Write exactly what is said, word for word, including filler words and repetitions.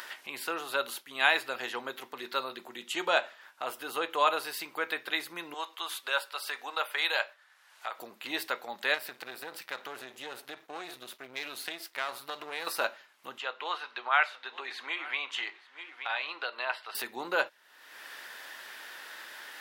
em São José dos Pinhais, na região metropolitana de Curitiba, às dezoito horas e cinquenta e três minutos desta segunda-feira. A conquista acontece trezentos e quatorze dias depois dos primeiros seis casos da doença, no dia doze de março de dois mil e vinte. Ainda nesta segunda,